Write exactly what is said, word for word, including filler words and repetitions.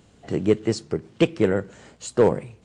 to get this particular story.